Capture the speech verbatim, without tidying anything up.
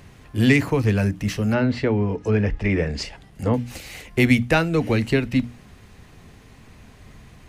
lejos de la altisonancia o, o de la estridencia, ¿no? Evitando cualquier tipo